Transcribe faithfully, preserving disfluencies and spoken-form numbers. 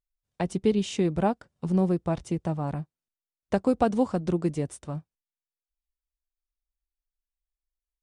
А теперь еще и брак в новой партии товара. Такой подвох от друга детства.